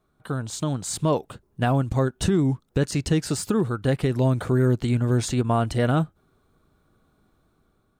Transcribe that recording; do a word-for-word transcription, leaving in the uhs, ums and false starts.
and Snow and Smoke. Now in part two, Betsy takes us through her decade-long career at the University of Montana,